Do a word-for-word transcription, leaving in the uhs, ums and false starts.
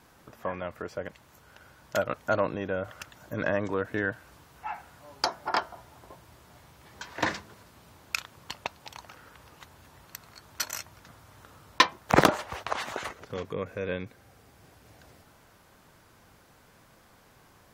Put the phone down for a second. I don't I don't need a an angler here. So I'll go ahead and